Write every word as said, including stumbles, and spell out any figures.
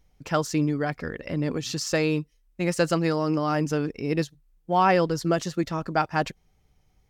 Kelsey new record. And it was just saying, I think I said something along the lines of, it is wild as much as we talk about Patrick